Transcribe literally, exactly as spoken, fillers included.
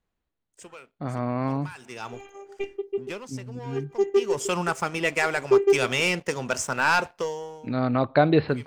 Súper, súper Ajá. normal, digamos. Yo no sé cómo es Ujú. contigo. Son una familia que habla como activamente, conversan harto. No, no cambies el